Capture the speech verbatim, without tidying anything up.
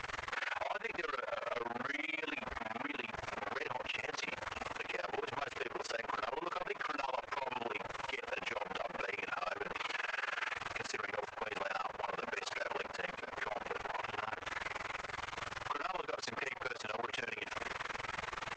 I think they're a, a really, really red hot chance here, the Cowboys. Most people are saying Cronulla. Look, I think Cronulla probably get the job done being at home, and considering North Queensland are one of the best travelling teams in the comp. Cronulla's got some key personnel returning in.